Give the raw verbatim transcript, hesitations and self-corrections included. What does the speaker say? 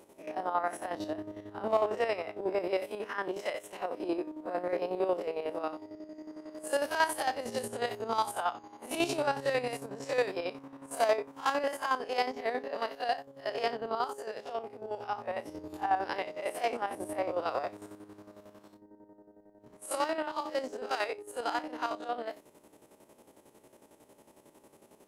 And our session. And while we're doing it, we'll give you a few handy tips to help you when rigging your dinghy as well. So the first step is just to lift the mast up. It's usually worth doing this with the two of you. So I'm going to stand at the end here and put my foot at the end of the mast so that John can walk up it, um, and it, it stays nice and stable that way. So I'm going to hop into the boat so that I can help John lift.